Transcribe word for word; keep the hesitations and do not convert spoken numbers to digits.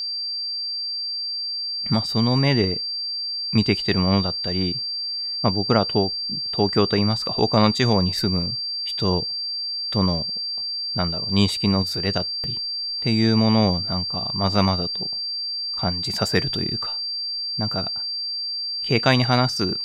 まあその目で見てきてるものだったり、まあ僕ら 東, 東京といいますか他の地方に住む人とのなんだろう認識のズレだったりっていうものをなんかまざまざと感じさせるというか、なんか軽快に話す